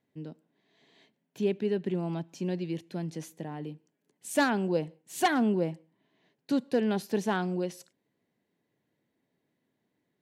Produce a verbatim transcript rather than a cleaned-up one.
Tiepido primo mattino di virtù ancestrali. Sangue! Sangue! Tutto il nostro sangue